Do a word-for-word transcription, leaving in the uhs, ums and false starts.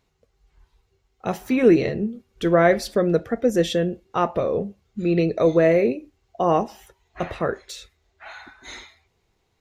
"Aphelion" derives from the preposition "apo", meaning away, off, apart.